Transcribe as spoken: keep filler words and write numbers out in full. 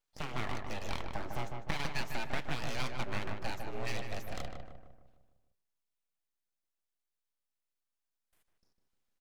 sin la batería. Entonces, para que sepa que iba a tomar un caso muy difícil.